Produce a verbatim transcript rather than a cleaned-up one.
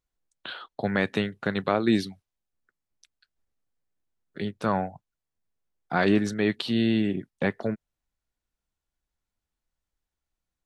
cometem canibalismo. Então, aí eles meio que é com